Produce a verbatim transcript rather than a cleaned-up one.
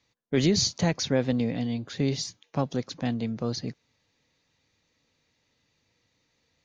Reduced tax revenue and increased public spending both